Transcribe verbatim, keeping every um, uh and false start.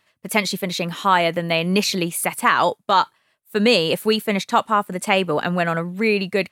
potentially finishing higher than they initially set out. But for me, if we finish top half of the table and went on a really good